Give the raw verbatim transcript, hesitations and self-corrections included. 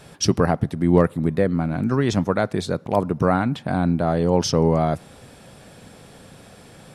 super happy to be working with them. And, and the reason for that is that I love the brand, and I also uh,